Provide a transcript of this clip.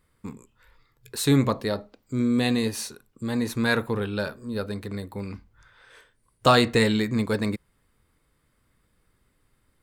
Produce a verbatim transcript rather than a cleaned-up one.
sympatiat menis, menis Merkurille jotenkin niin kuin taiteelli, niin kuin etenkin